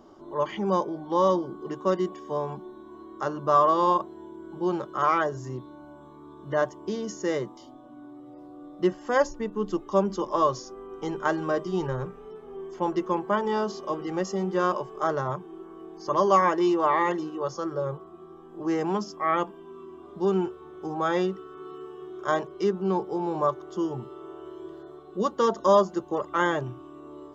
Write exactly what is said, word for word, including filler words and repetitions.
rahimahullah recorded from Al-Bara bin Azib that he said, the first people to come to us in Al-Madinah from the companions of the Messenger of Allah sallallahu alayhi wa alihi wa sallam were Mus'ab bin Umayr and Ibn Umm Maktum, who taught us the Quran